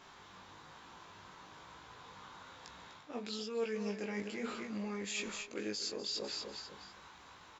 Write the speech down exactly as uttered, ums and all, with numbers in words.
обзоры недорогих моющих пылесосов